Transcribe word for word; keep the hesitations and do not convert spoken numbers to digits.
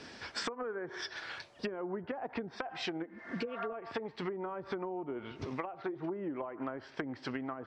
some of this, you know, we get a conception that God likes things to be nice and ordered, but actually it's we who like nice things to be nice